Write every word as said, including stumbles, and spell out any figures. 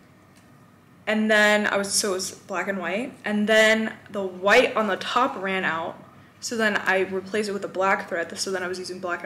And then I was, so it was black and white. And then the white on the top ran out. So then I replaced it with a black thread. So then I was using black